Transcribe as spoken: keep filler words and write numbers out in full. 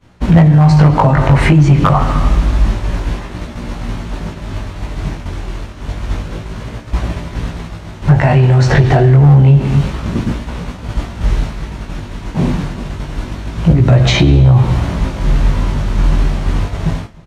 del nostro corpo fisico. Magari i nostri talloni, il bacino,